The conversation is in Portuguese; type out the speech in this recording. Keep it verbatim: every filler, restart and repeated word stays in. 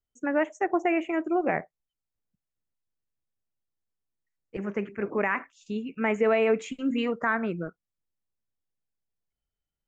mas acho que você consegue achar em outro lugar. Eu vou ter que procurar aqui, mas eu aí eu te envio, tá, amiga?